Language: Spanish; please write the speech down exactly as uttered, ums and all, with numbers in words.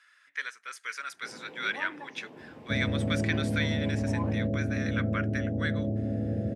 de las otras personas, pues eso ayudaría mucho. O digamos pues que no estoy en ese sentido pues de la parte del juego,